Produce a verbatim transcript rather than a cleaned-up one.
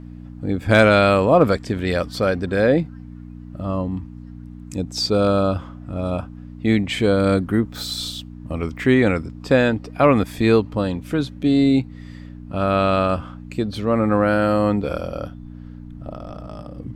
We've had a lot of activity outside today. Um, it's uh, uh, huge uh, groups under the tree, under the tent, out on the field playing frisbee, uh, kids running around, uh, uh,